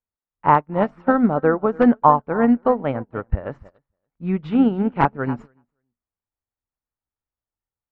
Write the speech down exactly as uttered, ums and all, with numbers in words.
Agnes, her mother, was an author and philanthropist. Eugene, Catherine's